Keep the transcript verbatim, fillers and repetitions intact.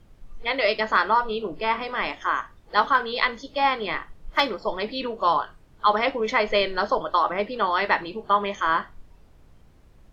งั้นเดี๋ยวเอกสารรอบนี้หนูแก้ให้ใหม่ค่ะแล้วคราวนี้อันที่แก้เนี่ยให้หนูส่งให้พี่ดูก่อนเอาไปให้คุณวิชัยเซ็นแล้วส่งมาต่อไปให้พี่น้อยแบบนี้ถูกต้องไหมคะ